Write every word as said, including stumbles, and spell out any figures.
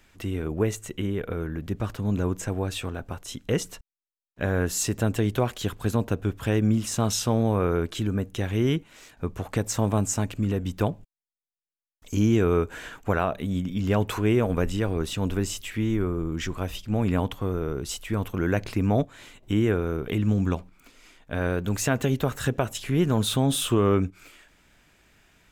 côté ouest et euh, le département de la Haute-Savoie sur la partie est. Euh, c'est un territoire qui représente à peu près mille cinq cents euh, kilomètres carrés euh, pour quatre cent vingt-cinq mille habitants. Et euh, voilà, il, il est entouré, on va dire, si on devait le situer euh, géographiquement, il est entre, euh, situé entre le lac Léman et, euh, et le Mont Blanc. Euh, donc c'est un territoire très particulier dans le sens où euh,